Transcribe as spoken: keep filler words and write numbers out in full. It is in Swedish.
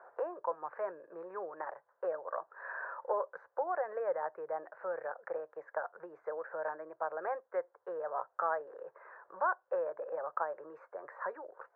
en komma fem miljoner euro. Och spåren leder till den förra grekiska viceordföranden i parlamentet, Eva Kaili. Vad är det Eva Kaili misstänks ha gjort?